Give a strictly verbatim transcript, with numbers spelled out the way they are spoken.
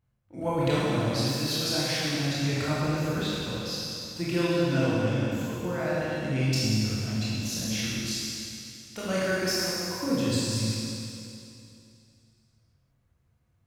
What we don't know is if this was actually meant to be a cup in the first place. The gilded metal rim and foot were added in the eighteenth or nineteenth centuries. The Lycurgus cup could just as easily